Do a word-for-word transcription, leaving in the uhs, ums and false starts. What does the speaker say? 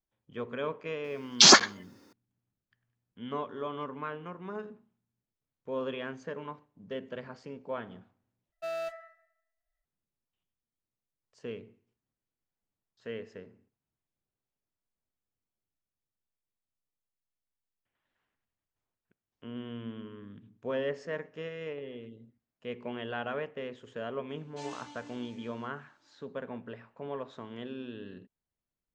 Yo creo que mm, no, lo normal, normal, podrían ser unos de tres a cinco años. Sí, sí, sí. Mm, puede ser que, que con el árabe te suceda lo mismo, hasta con idiomas súper complejos como lo son el,